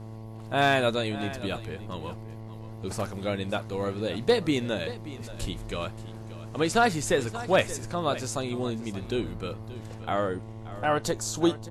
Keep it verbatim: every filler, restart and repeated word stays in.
And I don't even need to be up here. Oh well. Looks like I'm going in that door over there. You better be in there, Keith guy. I mean, it's not actually set as a quest. It's kind of like just something he wanted me to do, but Arrow, Arrowtech, sweet.